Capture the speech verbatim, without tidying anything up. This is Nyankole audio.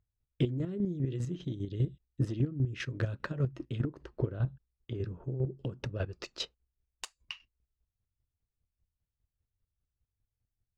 Enyanya ibiri zihiire ziri omu maisho ga karoti erikutukura eriho otubabi tukye.